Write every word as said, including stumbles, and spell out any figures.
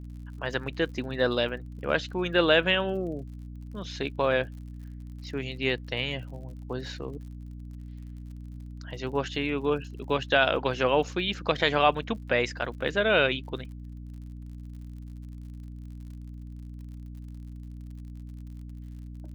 Mas é muito antigo o Windows Eleven. Eu acho que o Windows Eleven é o... Não sei qual é. Se hoje em dia tem alguma coisa sobre. Mas eu gostei, eu gosto, eu gosto, da, eu gosto de jogar o FIFA, gosto de jogar muito o P E S, cara. O P E S era ícone.